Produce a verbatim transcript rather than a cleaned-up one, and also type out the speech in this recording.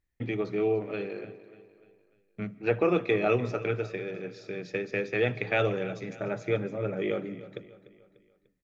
olímpicos que hubo. eh, mm, recuerdo que algunos atletas se, se, se, se- se habían quejado de las instalaciones, ¿no? De la Vía Olímpica.